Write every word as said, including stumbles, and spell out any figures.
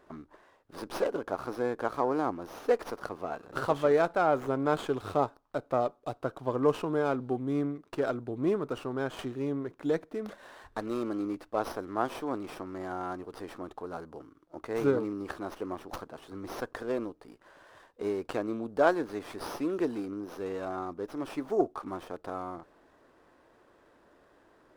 זה בסדר, ככה זה, ככה העולם, אז זה קצת חבל. חוויית ההאזנה שלך, אתה, אתה כבר לא שומע אלבומים כאלבומים, אתה שומע שירים אקלקטיים? אני, אם אני נתפס על משהו, אני שומע, אני רוצה לשמוע את כל האלבום, אוקיי? זה... אני נכנס למשהו חדש, זה מסקרן אותי. אה, כי אני מודע לזה שסינגלים זה בעצם השיווק, מה שאתה...